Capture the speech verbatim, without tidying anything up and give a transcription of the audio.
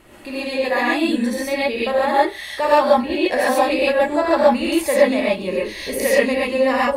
के लिए लेकर आए हैं जिसने पेपर वन का कंप्लीट सॉरी पेपर टू का complete study material. Study material